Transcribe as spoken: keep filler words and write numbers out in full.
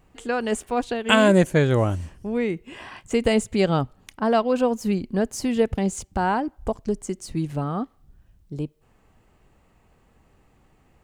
là, n'est-ce pas, chérie? En effet, Joanne. Oui, c'est inspirant. Alors aujourd'hui, notre sujet principal porte le titre suivant, les